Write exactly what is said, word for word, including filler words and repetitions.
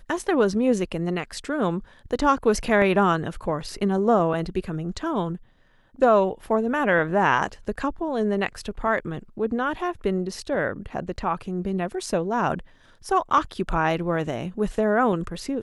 As there was music in the next room, the talk was carried on, of course, in a low and becoming tone, though, for the matter of that, the couple in the next apartment would not have been disturbed had the talking been ever so loud, so occupied were they with their own pursuits.